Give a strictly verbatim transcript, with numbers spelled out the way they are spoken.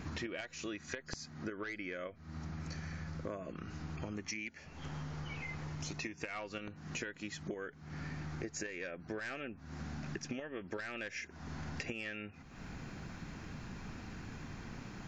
to actually fix the radio um, on the Jeep. It's a two thousand Cherokee Sport. It's a uh, brown and it's more of a brownish tan